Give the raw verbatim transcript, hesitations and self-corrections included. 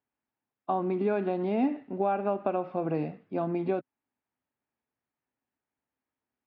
El millor llenyer, guarda'l per al febrer, i el millor